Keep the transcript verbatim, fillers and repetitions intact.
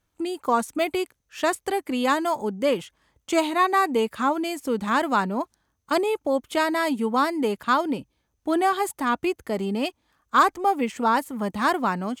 ની કોસ્મેટિક શસ્ત્રક્રિયાનો ઉદ્દેશ ચહેરાના દેખાવને સુધારવાનો અને પોપચાના યુવાન દેખાવને પુનઃસ્થાપિત કરીને આત્મવિશ્વાસ વધારવાનો છે.